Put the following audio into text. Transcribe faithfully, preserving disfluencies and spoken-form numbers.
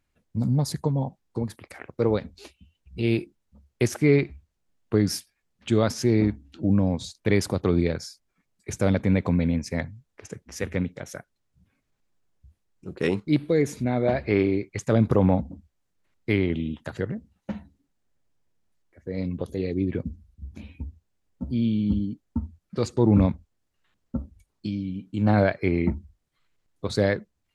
No, no sé cómo, cómo explicarlo, pero bueno, eh, es que, pues, yo hace unos tres, cuatro días estaba en la tienda de conveniencia que está aquí cerca de mi casa Ok. y pues nada, eh, estaba en promo el café Oreo, café en botella de vidrio y dos por uno y, y nada, eh, o sea,